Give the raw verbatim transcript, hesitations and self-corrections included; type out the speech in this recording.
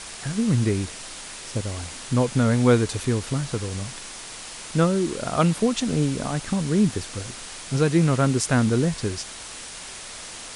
"Have you indeed?" said I, not knowing whether to feel flattered or not. "No, unfortunately I can't read this book, as I do not understand the letters."